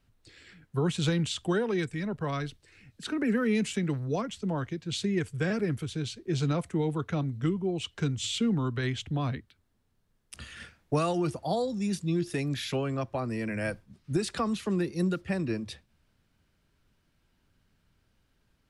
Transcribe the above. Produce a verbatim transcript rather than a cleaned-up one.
Versus aimed squarely at the enterprise. It's going to be very interesting to watch the market to see if that emphasis is enough to overcome Google's consumer-based might. Well, with all these new things showing up on the internet, this comes from the Independent.